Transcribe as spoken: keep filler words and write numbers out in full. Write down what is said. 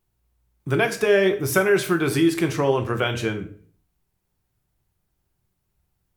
The next day, the Centers for Disease Control and Prevention